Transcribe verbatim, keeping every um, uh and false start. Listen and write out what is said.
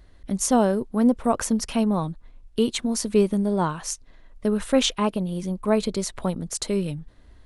And so, when the paroxysms came on, each more severe than the last, there were fresh agonies and greater disappointments to him.